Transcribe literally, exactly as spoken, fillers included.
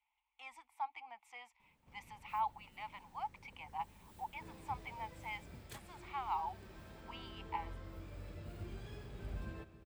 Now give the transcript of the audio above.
Is it something that says, this is how we live and work together? Or is it something that says, this is how we as